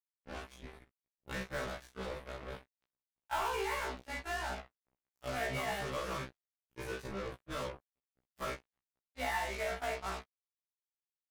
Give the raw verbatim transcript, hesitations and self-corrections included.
Oh yeah, check that out. Okay, but, no, yeah. For those on, is it to move? No. Fight. Yeah, you gotta fight Monk.